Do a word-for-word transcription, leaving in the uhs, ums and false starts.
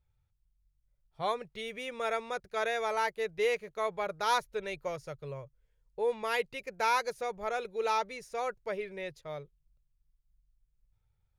हम टीवी मरम्मत करयवलाकेँ देखि कऽ बर्दाश्त नहि कऽ सकलहुँ। ओ माटिक दागसँ भरल गुलाबी शर्ट पहिरने छल।